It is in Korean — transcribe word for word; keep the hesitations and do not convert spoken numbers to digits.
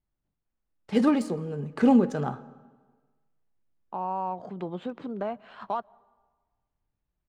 되돌릴 수 없는 그런 거 있잖아. 아, 그럼 너무 슬픈데? 아,